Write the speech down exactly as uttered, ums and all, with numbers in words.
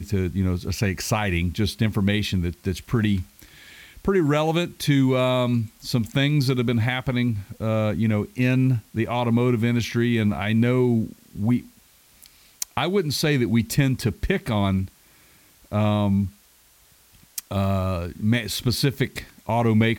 to, you know, say exciting, just information that, that's pretty pretty relevant to um, some things that have been happening, uh, you know, in the automotive industry. And I know we, I wouldn't say that we tend to pick on um, uh, specific automakers